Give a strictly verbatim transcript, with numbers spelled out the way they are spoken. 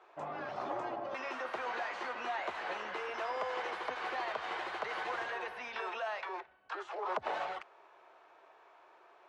This what a legacy look like. This what a